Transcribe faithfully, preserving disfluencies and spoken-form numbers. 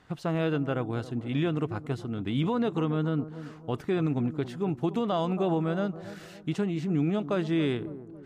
협상해야 된다라고 해서 이제 일 년으로 바뀌었었는데 이번에 그러면은 어떻게 되는 겁니까? 지금 보도 나오는 거 보면은 이천이십육 년까지